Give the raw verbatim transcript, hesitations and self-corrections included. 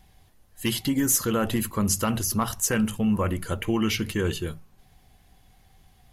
Wichtiges relativ konstantes Machtzentrum war die katholische Kirche.